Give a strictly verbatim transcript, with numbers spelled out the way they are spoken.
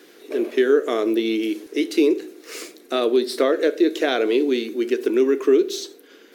in Pierre on the eighteenth. Uh, we start at the academy. We, we get the new recruits.